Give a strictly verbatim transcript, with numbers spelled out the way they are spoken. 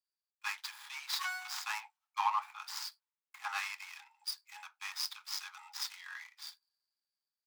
They defeat the Saint Boniface Canadians in a best of seven series.